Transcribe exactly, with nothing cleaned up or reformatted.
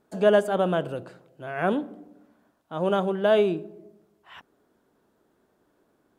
ገለጻ በማድረግ نعم አሁን አሁን ላይ